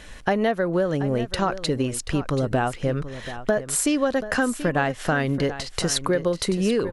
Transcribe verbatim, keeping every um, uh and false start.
I never willingly talk to these people about him, but see what a comfort I find it to scribble to you.